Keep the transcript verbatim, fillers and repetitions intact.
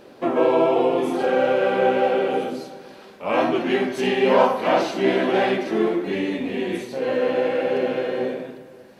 Roses, and the beauty of Kashmir lay drooping his head.